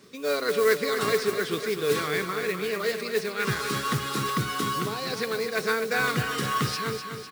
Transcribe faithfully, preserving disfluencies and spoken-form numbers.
Domingo de resurrección, a ver si resucito yo, ¿eh? Madre mía, vaya fin de semana. Vaya semanita santa. San, san.